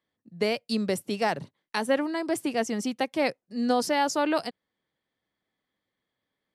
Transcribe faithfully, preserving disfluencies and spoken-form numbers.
de investigar. Hacer una investigacioncita que no sea solo